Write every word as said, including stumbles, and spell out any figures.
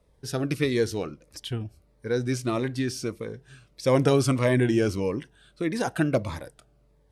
seventy-five years old. It's true. Whereas this knowledge is uh, seven thousand five hundred years old. So it is Akhanda Bharat.